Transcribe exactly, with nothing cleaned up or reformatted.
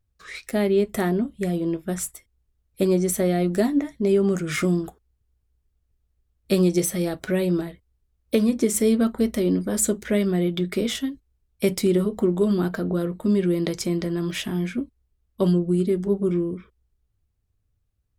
kuhika ahari etaano ya University. Enyegyesa ya Uganda n'ey'omu Rujungu. Enyegyesa ya Primary, enyegyesa ei bakweta Universal Primary Education etwireho kuruga omu mwaka gwa rukumi rwenda kyenda na mushanju omu bwire bw'oburuuru.